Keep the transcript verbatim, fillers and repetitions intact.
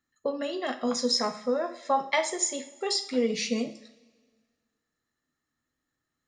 who may not also suffer from excessive perspiration